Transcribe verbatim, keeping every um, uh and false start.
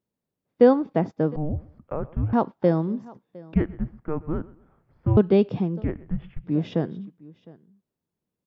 Film festivals help films get discovered so they can get distribution.